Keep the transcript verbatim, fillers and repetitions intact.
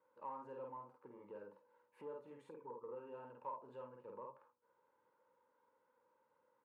Anzele mantıklı gibi geldi. Fiyatı yüksek o kadar, yani patlıcanlı kebap.